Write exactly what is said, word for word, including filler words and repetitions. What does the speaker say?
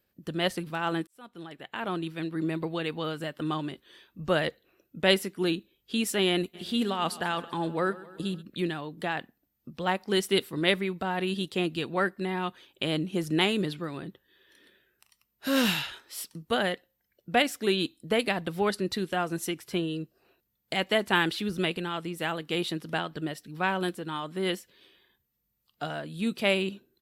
domestic violence, something like that. I don't even remember what it was at the moment. But basically, he's saying he lost out on work. He, you know, got blacklisted from everybody. He can't get work now, and his name is ruined. But basically, they got divorced in two thousand sixteen. At that time, she was making all these allegations about domestic violence and all this. Uh, U K